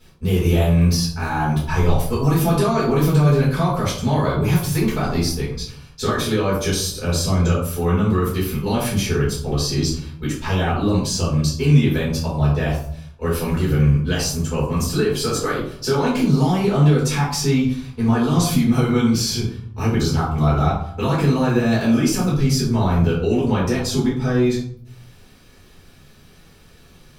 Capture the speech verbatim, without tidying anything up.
near the end and pay off. But what if I die? What if I died in a car crash tomorrow? We have to think about these things. So actually I've just uh, signed up for a number of different life insurance policies which pay out lump sums in the event of my death, or if I'm given less than twelve months to live. So that's great. So I can lie under a taxi in my last few moments. I hope it doesn't happen like that, but I can lie there and at least have the peace of mind that all of my debts will be paid.